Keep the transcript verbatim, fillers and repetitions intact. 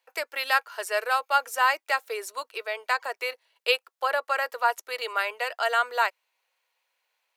एप्रिलाक हजर रावपाक जाय त्या फेसबूक इव्हॅन्टाखातीर एक परपरत वाजपी रिमांयडर अलार्म लाय